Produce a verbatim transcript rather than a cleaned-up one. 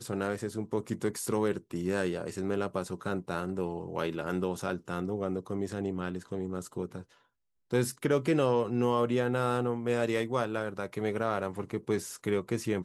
persona a veces un poquito extrovertida y a veces me la paso cantando, o bailando, o saltando, jugando con mis animales, con mis mascotas. Entonces creo que no, no habría nada, no me daría igual, la verdad, que me grabaran, porque pues creo que siempre